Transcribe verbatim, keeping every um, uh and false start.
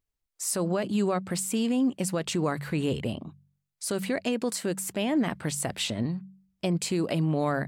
So what you are perceiving is what you are creating. So if you're able to expand that perception into a more